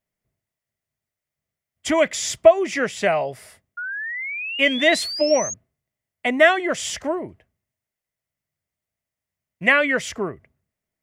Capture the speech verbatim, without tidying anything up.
to expose yourself in this form. And now you're screwed. Now you're screwed.